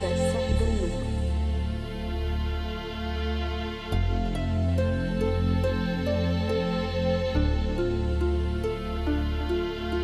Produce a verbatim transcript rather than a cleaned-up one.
Expressão do Mundo.